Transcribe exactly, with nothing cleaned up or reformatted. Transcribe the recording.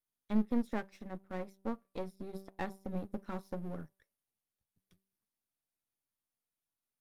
In construction, a price book is used to estimate the cost of work.